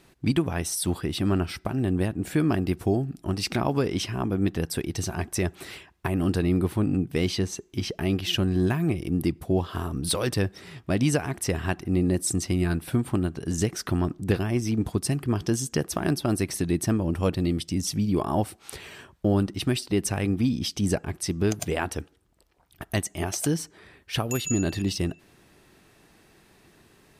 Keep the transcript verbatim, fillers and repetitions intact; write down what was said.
Wie du weißt, suche ich immer nach spannenden Werten für mein Depot und ich glaube, ich habe mit der Zoetis-Aktie ein Unternehmen gefunden, welches ich eigentlich schon lange im Depot haben sollte, weil diese Aktie hat in den letzten zehn Jahren fünfhundertsechs Komma siebenunddreißig Prozent gemacht. Das ist der zweiundzwanzigster Dezember und heute nehme ich dieses Video auf und ich möchte dir zeigen, wie ich diese Aktie bewerte. Als erstes schaue ich mir natürlich den